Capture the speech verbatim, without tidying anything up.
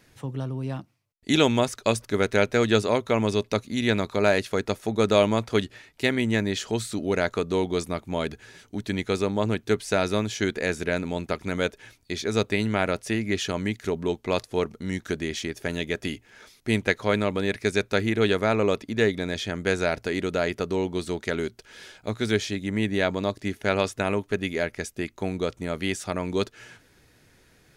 foglalója. Elon Musk azt követelte, hogy az alkalmazottak írjanak alá egyfajta fogadalmat, hogy keményen és hosszú órákat dolgoznak majd. Úgy tűnik azonban, hogy több százan, sőt ezren mondtak nemet, és ez a tény már a cég és a Microblog platform működését fenyegeti. Péntek hajnalban érkezett a hír, hogy a vállalat ideiglenesen bezárta irodáit a dolgozók előtt. A közösségi médiában aktív felhasználók pedig elkezdték kongatni a vészharangot,